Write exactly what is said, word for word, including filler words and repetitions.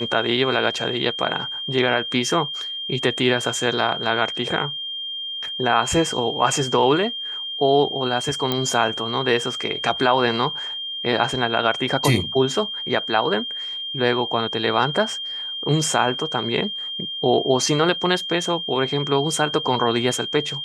sentadilla o la agachadilla para llegar al piso y te tiras a hacer la lagartija. La haces o haces doble o, o la haces con un salto, ¿no? De esos que, que aplauden, ¿no? Eh, hacen la lagartija con Sí, impulso y aplauden. Luego cuando te levantas, un salto también. O, o si no le pones peso, por ejemplo, un salto con rodillas al pecho.